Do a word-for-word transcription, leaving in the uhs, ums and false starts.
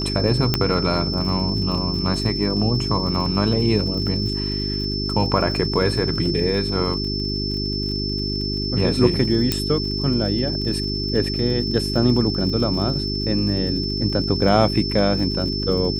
escuchar eso, pero la verdad no, no, no he seguido mucho, no, no he leído más bien, como para qué puede servir eso. Porque lo que yo he visto con la I A es, es que ya se están involucrándola más en el, en tanto gráficas, en tanto